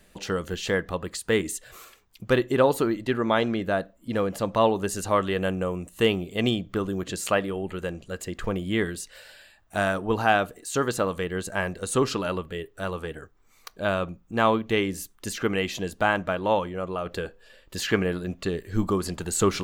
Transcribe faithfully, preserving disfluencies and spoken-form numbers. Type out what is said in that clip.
culture of a shared public space. But it also it did remind me that, you know, in Sao Paulo, this is hardly an unknown thing. Any building which is slightly older than, let's say, twenty years uh, will have service elevators and a social eleva- elevator. Um, nowadays, discrimination is banned by law. You're not allowed to discriminate into who goes into the social